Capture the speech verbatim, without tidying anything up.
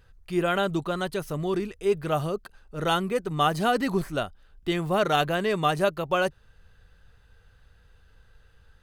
किराणा दुकानाच्या समोरील एक ग्राहक रांगेत माझ्याआधी घुसला तेव्हा रागाने माझ्या कपाळा